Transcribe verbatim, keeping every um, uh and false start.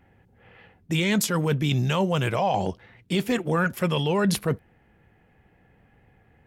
The answer would be no one at all if it weren't for the Lord's protection.